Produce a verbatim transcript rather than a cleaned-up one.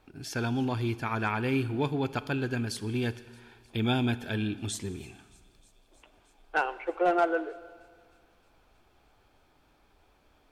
سلام الله تعالى عليه، وهو تقلد مسؤولية إمامة المسلمين. نعم، شكرا على